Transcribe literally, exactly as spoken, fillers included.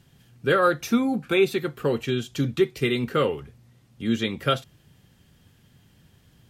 There are two basic approaches to dictating code: using custom